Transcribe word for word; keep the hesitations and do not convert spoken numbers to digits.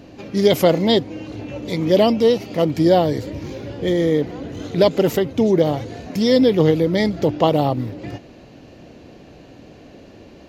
y de Fernet en grandes cantidades. Eh, la prefectura tiene los elementos para